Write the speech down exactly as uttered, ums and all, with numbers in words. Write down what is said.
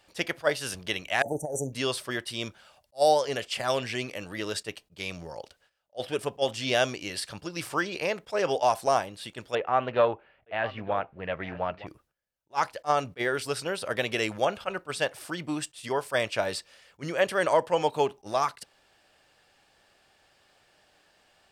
ticket prices, and getting advertising deals for your team, all in a challenging and realistic game world. Ultimate Football G M is completely free and playable offline, so you can play on the go as you want, whenever you want to. Locked On Bears listeners are going to get a one hundred percent free boost to your franchise when you enter in our promo code LOCKED